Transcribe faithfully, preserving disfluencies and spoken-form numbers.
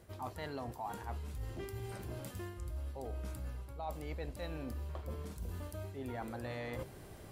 เอาเส้นลงก่อนนะครับโอ้รอบนี้เป็นเส้นสี่เหลี่ยมมาเลย